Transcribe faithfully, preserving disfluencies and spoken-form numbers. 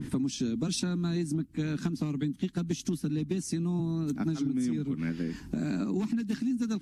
فمش برشا، ما يلزمك خمسة وأربعين دقيقه باش توصل لاباس، سينو تنجم تصير. آه واحنا داخلين زاد